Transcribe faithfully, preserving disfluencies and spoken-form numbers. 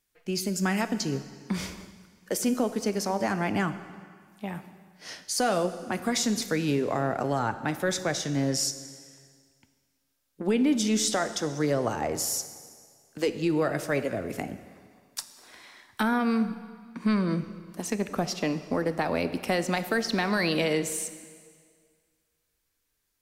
these things might happen to you. A sinkhole could take us all down right now. Yeah. So my questions for you are a lot. My first question is, when did you start to realize that you were afraid of everything? Um, hmm, that's a good question, worded that way, because my first memory is